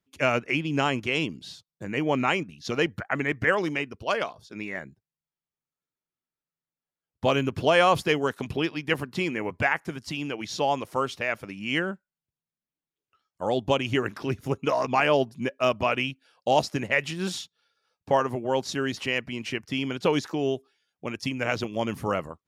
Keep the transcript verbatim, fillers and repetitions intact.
uh, eighty-nine games, and they won ninety. So they, I mean, they barely made the playoffs in the end. But in the playoffs, they were a completely different team. They were back to the team that we saw in the first half of the year. Our old buddy here in Cleveland, my old uh, buddy, Austin Hedges, part of a World Series championship team. And it's always cool when a team that hasn't won in forever